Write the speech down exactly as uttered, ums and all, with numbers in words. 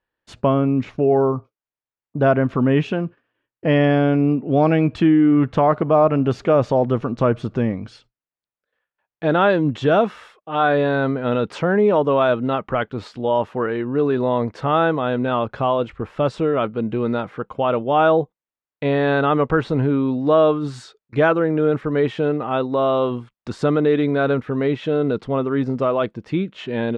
sponge for that information and wanting to talk about and discuss all different types of things. And I am Jeff. I am an attorney, although I have not practiced law for a really long time. I am now a college professor. I've been doing that for quite a while. And I'm a person who loves gathering new information. I love disseminating that information. It's one of the reasons I like to teach, and